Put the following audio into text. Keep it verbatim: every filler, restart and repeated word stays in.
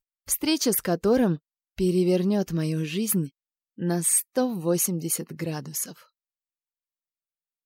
встреча с которым перевернет мою жизнь на сто восемьдесят градусов.